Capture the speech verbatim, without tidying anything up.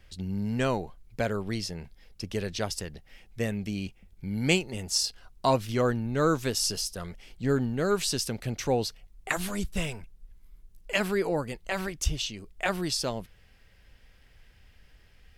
There's no better reason to get adjusted than the maintenance of your nervous system. Your nerve system controls everything, every organ, every tissue, every cell.